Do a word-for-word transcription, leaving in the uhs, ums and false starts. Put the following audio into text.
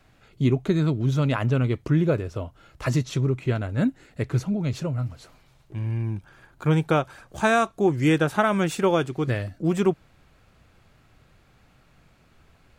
이렇게 돼서 우주선이 안전하게 분리가 돼서 다시 지구로 귀환하는 그 성공의 실험을 한 거죠. 음, 그러니까 화약고 위에다 사람을 실어가지고 네. 우주로